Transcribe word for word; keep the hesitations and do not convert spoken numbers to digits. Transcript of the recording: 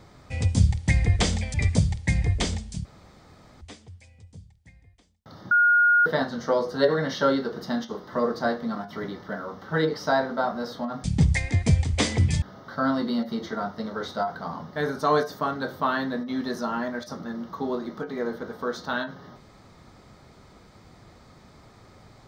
Fans and trolls, today we're going to show you the potential of prototyping on a three D printer. We're pretty excited about this one. Currently being featured on Thingiverse dot com. Guys, it's always fun to find a new design or something cool that you put together for the first time.